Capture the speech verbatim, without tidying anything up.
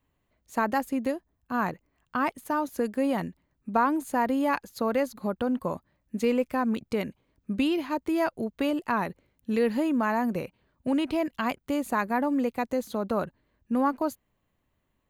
ᱥᱟᱫᱟᱥᱤᱫᱟᱹ ᱟᱨ ᱟᱡ ᱥᱟᱣ ᱥᱟᱹᱜᱟᱹᱭᱟᱱ ᱵᱟᱝ ᱥᱟᱹᱨᱤᱭᱟᱜ ᱥᱚᱨᱮᱥ ᱜᱷᱚᱴᱚᱱ ᱠᱚ, ᱡᱮᱞᱮᱠᱟ ᱢᱤᱫᱴᱟᱝ ᱵᱤᱨ ᱦᱟᱹᱛᱤᱭᱟᱜ ᱩᱯᱮᱞ ᱟᱨ ᱞᱟᱹᱲᱦᱟᱹᱭ ᱢᱟᱲᱟᱝ ᱨᱮ ᱩᱱᱤᱴᱷᱮᱱ ᱟᱡᱛᱮ ᱥᱟᱜᱟᱲᱚᱢ ᱞᱮᱠᱟᱛᱮ ᱥᱚᱫᱚᱨ, ᱱᱚᱣᱟ ᱠᱚ